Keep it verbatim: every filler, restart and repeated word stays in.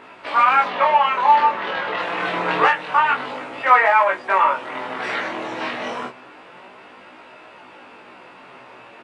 I'm going home. Let Pop show you how it's done.